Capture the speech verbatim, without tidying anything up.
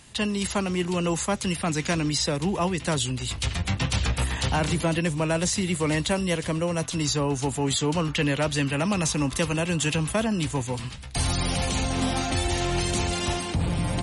Ny fanameloana ho faty ny fanjakana misa roa ao Etazonia. Ary rivandreny avy malala sy rivo alain-trano niaraka aminao anatin'izao vaovao izao manotra ny araby izay amin'ny lalàna manasanao mitiavana ary njoatra amin'ny farany ny vaovao.